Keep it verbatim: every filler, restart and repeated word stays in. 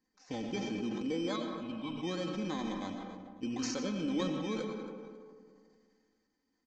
Thedda tdukkla-a deg wayyur-agi n Remḍan, deg usɣim n wayyur